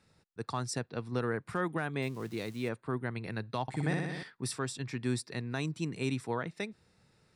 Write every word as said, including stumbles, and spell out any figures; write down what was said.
The concept of literate programming, or the idea of programming in a document, was first introduced in nineteen eighty-four, I think.